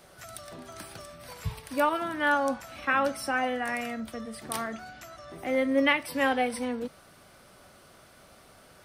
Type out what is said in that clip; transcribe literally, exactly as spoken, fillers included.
Y'all don't know how excited I am for this card. And then the next mail day is going to be